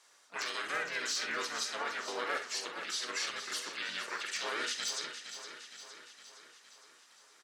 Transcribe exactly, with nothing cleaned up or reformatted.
Ожидание серьезное основание полагать, что были совершены преступления против человечности.